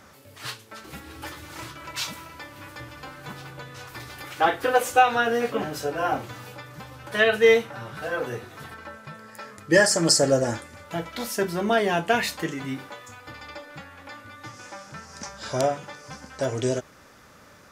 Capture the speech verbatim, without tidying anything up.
डॉक्टर अस्सलाम वालेकुम। सलाम। خیر دی؟ خیر دی. بیا څه مسله ده؟ ډاکټر صاحب زما یاداشت تللی دي. ښه دا خو ډېره